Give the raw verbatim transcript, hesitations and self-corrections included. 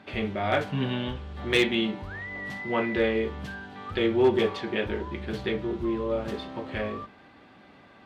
came back, mm-hmm. maybe one day they will get together because they will realize, okay,